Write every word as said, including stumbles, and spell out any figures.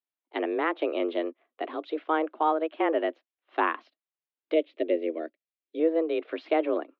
and a matching engine that helps you find quality candidates fast. Ditch the busy work. Use Indeed for scheduling,